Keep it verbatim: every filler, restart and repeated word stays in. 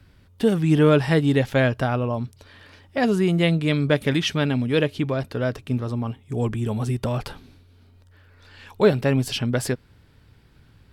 Töviről hegyire feltállalom. Ez az én gyengém, be kell ismernem, hogy öreg hiba, ettől eltekintve azonban jól bírom az italt. Olyan természetesen beszél,